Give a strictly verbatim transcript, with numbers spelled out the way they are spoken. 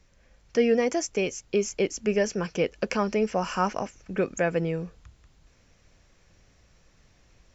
the United States is its biggest market accounting for half of group revenue